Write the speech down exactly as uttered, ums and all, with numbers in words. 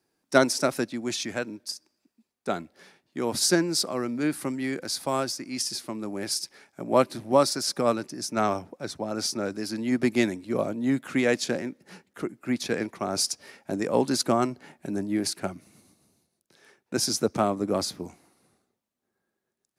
done stuff that you wish you hadn't done. Your sins are removed from you as far as the east is from the west. And what was as scarlet is now as white as snow. There's a new beginning. You are a new creature in, creature in Christ. And the old is gone and the new has come. This is the power of the gospel.